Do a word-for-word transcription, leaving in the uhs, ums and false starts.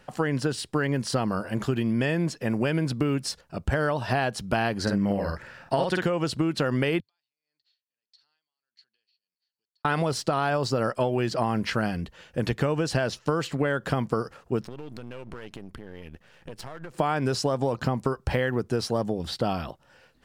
Offerings this spring and summer, including men's and women's boots, apparel, hats, bags, and more. Alta-Covas boots are made timeless styles that are always on trend. And Tecovas has first wear comfort with little to no break-in period. It's hard to find this level of comfort paired with this level of style.